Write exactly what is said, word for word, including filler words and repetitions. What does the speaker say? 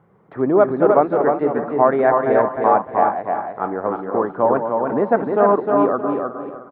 To a new episode of Unscripted, the Cardiac Tale Podcast. I'm your host, Corey Cohen. In this episode, we are...